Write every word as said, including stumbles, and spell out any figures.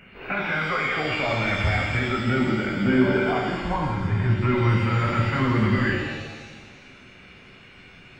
Okay, I've got your call sign there, perhaps. Is it Bluewood? Bluewood. I just wondered because Bluewood uh, a fellow with a very